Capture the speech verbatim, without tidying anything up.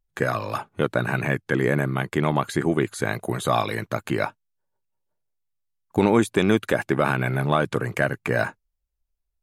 kaikkealla, joten hän heitteli enemmänkin omaksi huvikseen kuin saaliin takia. Kun uistin nytkähti vähän ennen laiturin kärkeä,